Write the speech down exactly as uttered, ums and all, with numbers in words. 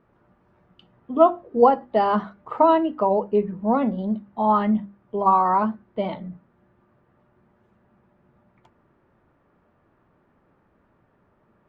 Look what the Chronicle is running on Lara then.